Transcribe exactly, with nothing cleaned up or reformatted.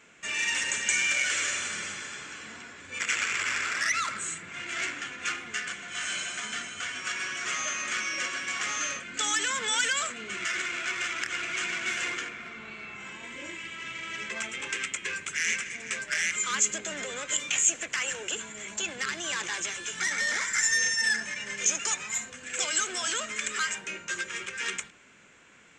आज तो तुम दोनों की ऐसी पिटाई होगी कि नानी याद आ जाएगी। रुको, मोलू मोलू, आज